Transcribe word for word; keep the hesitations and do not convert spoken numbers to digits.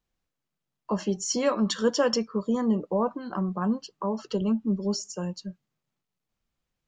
Offizier und Ritter dekorieren den Orden am Band auf der linken Brustseite.